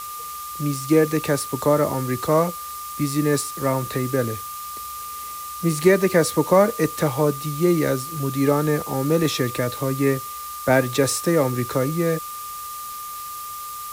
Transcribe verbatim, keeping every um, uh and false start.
میزگرد کسب و کار آمریکا، بیزینس راوند تیبل. میزگرد کسب و کار اتحادیه‌ای از مدیران عامل شرکت‌های برجسته آمریکایی